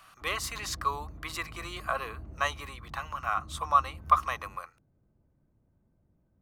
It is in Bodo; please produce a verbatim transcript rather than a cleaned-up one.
बे सिरिजखौ बिजिरगिरि आरो नायगिरि बिथांमोनहा समानै बाख्नायदोंमोन।